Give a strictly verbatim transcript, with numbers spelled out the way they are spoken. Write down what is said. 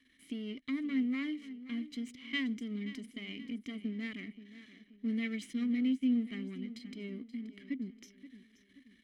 See, all my life, I've just had to learn to say it doesn't matter, when there were so many things I wanted to do and couldn't.